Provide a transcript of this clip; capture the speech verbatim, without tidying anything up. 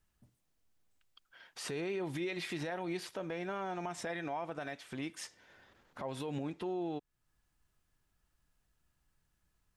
Sei, eu vi, eles fizeram isso também na, numa série nova da Netflix. Causou muito.